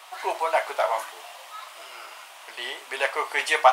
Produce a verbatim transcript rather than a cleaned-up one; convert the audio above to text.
Aku pun aku tak mampu. Jadi bila aku kerja part